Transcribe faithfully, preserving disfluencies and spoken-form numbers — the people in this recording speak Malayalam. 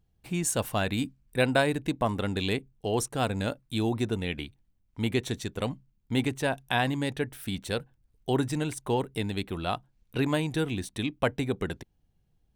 ഈ സഫാരി രണ്ടായിരത്തി പന്ത്രണ്ടിലെ ഓസ്കാറിന് യോഗ്യത നേടി, മികച്ച ചിത്രം, മികച്ച ആനിമേറ്റഡ് ഫീച്ചർ, ഒറിജിനൽ സ്കോർ എന്നിവയ്ക്കുള്ള റിമൈൻഡർ ലിസ്റ്റിൽ പട്ടികപ്പെടുത്തി.